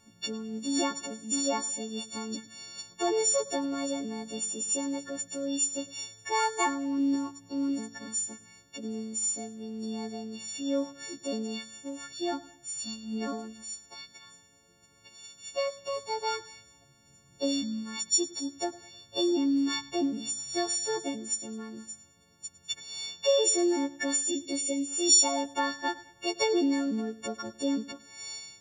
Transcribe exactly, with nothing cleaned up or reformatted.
Un día podía seguir dando. Por eso tomaron la decisión de construirse cada uno una casa. Prince venía de refugio, de refugio, señor Estacas. El más chiquito, el más perezoso de los hermanos. Hizo una casita sencilla de paja que terminó en muy poco tiempo.